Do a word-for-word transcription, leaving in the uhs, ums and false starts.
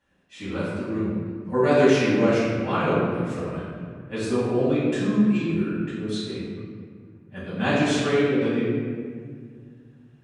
She left the room, or rather she rushed wildly from it, as though only too eager to escape. And the magistrate and the